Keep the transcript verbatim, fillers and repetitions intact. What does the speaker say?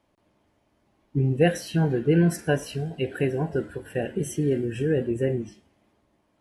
Une version de démonstration est présente pour faire essayer le jeu à des amis.